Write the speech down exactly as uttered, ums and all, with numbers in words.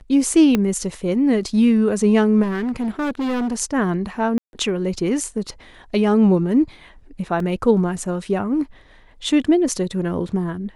You see, Mister Finn, that you as a young man can hardly understand how natural it is that a young woman, if I may call myself young, should minister to an old man.